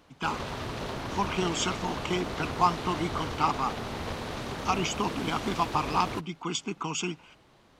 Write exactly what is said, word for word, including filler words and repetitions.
Forché osservò che, per quanto ricordava, Aristotele aveva parlato di queste cose